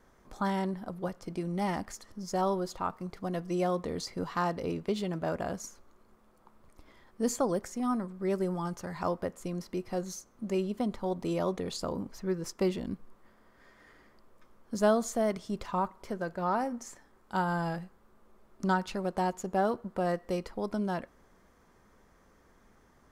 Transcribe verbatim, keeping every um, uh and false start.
plan of what to do next, Zell was talking to one of the elders who had a vision about us. This Elixion really wants our help, it seems, because they even told the elders so through this vision. Zell said he talked to the gods. Uh, not sure what that's about, but they told him that